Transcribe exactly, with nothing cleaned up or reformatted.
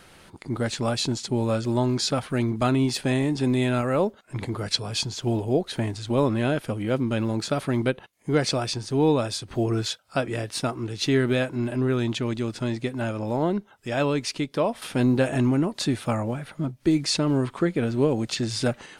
Congratulations to all those long-suffering Bunnies fans in the N R L, and congratulations to all the Hawks fans as well in the A F L. You haven't been long-suffering, but congratulations to all those supporters. Hope you had something to cheer about and, and really enjoyed your teams getting over the line. The A-League's kicked off, and uh, and we're not too far away from a big summer of cricket as well, which is uh,